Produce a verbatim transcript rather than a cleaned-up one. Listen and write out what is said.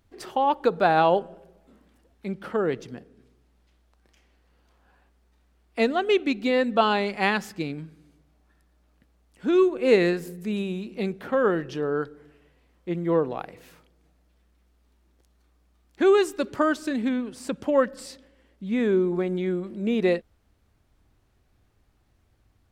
talk about encouragement. And let me begin by asking, who is the encourager in your life? Who is the person who supports you when you need it?